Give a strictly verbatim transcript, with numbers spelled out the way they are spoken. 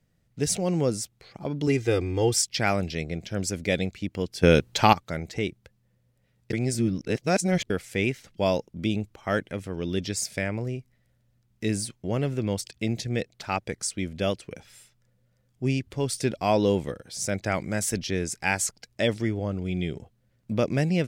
This one was probably the most challenging in terms of getting people to talk on tape. It brings you your faith while being part of a religious family is one of the most intimate topics we've dealt with. We posted all over, sent out messages, asked everyone we knew. But many of